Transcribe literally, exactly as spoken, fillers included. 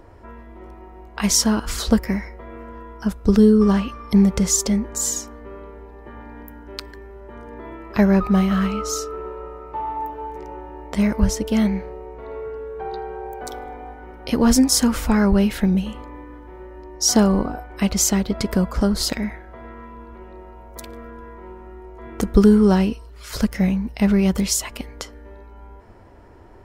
I saw a flicker of blue light in the distance. I rubbed my eyes. There it was again. It wasn't so far away from me, so I decided to go closer. The blue light flickering every other second.